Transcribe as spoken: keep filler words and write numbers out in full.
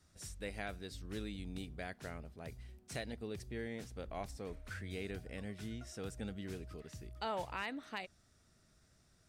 They have this really unique background of like technical experience, but also creative energy. So it's going to be really cool to see. Oh, I'm hyped.